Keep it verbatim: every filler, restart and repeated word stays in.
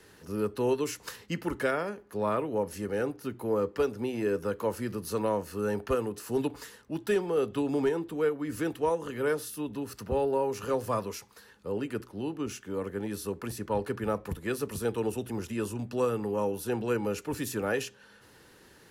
de a todos. E por cá, claro, obviamente, com a pandemia da covid dezanove em pano de fundo, o tema do momento é o eventual regresso do futebol aos relevados. A Liga de Clubes, que organiza o principal campeonato português, apresentou nos últimos dias um plano aos emblemas profissionais